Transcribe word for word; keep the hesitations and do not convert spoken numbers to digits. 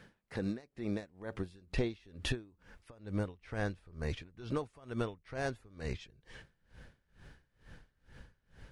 connecting that representation to fundamental transformation. If there's no fundamental transformation,